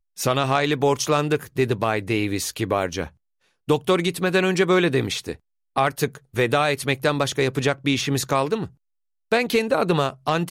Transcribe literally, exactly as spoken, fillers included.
"Sana hayli borçlandık," dedi Bay Davis kibarca. "Doktor gitmeden önce böyle demişti. Artık veda etmekten başka yapacak bir işimiz kaldı mı? Ben kendi adıma anti